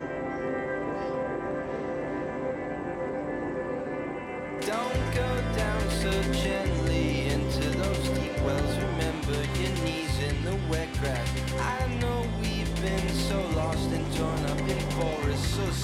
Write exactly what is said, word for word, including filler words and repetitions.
Don't go down so gently into those deep wells. Remember your knees in the wet grass. I know we've been so lost and torn up in forests, so